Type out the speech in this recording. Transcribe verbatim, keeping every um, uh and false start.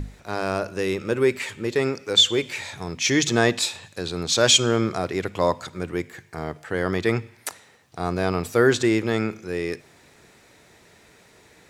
Uh, the midweek meeting this week on Tuesday night is in the session room at eight o'clock, midweek uh, prayer meeting. And then on Thursday evening, the